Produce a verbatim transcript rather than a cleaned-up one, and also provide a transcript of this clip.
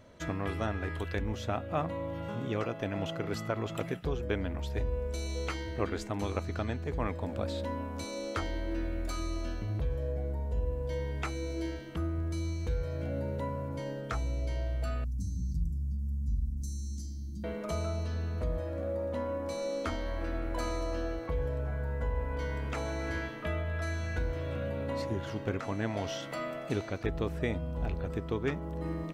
Eso nos dan la hipotenusa A y ahora tenemos que restar los catetos B menos C. Los restamos gráficamente con el compás. Si superponemos el cateto C al cateto B,